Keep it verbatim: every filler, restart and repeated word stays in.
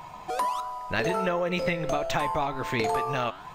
And I didn't know anything about typography, but no.